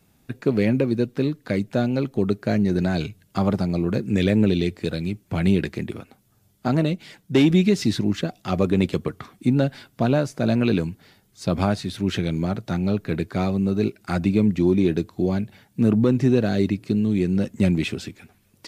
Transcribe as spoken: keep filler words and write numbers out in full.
അവർക്ക് വേണ്ട വിധത്തിൽ കൈത്താങ്ങൽ കൊടുക്കാഞ്ഞതിനാൽ അവർ തങ്ങളുടെ നിലങ്ങളിലേക്ക് ഇറങ്ങി പണിയെടുക്കേണ്ടി വന്നു. അങ്ങനെ ദൈവിക ശുശ്രൂഷ അവഗണിക്കപ്പെട്ടു. ഇന്ന് പല സ്ഥലങ്ങളിലും സഭാ ശുശ്രൂഷകന്മാർ തങ്ങൾക്കെടുക്കാവുന്നതിൽ അധികം ജോലി എടുക്കുവാൻ നിർബന്ധിതരായിരിക്കുന്നു എന്ന് ഞാൻ വിശ്വസിക്കുന്നു.